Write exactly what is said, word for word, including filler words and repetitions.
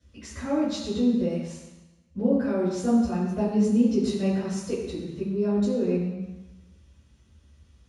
It's courage to do this. More courage sometimes than is needed to make us stick to the thing we are doing.